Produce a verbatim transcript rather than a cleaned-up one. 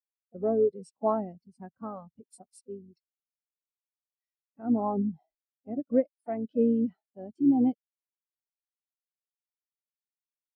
The road is quiet as her car picks up speed. Come on, get a grip, Frankie. Thirty minutes.